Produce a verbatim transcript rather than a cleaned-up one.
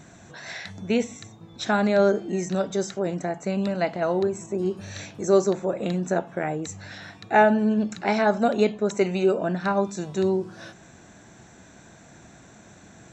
This channel is not just for entertainment, like I always say, it's also for enterprise. um I have not yet posted video on how to do